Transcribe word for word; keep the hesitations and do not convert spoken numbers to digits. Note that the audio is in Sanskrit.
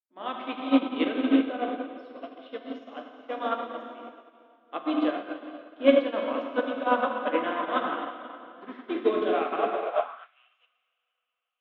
अस्माभिः निरन्तरं स्वलक्ष्यं साध्यमानमस्ति। अपि च केचन वास्तविकाः परिणामाः दृष्टिगोचराः भवन्ति।